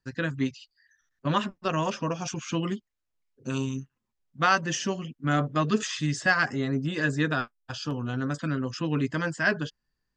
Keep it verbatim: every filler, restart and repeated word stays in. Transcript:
اذاكرها في بيتي، فما احضرهاش واروح اشوف شغلي. آه، بعد الشغل ما بضيفش ساعة يعني دقيقة زيادة على الشغل. أنا مثلا لو شغلي ثماني ساعات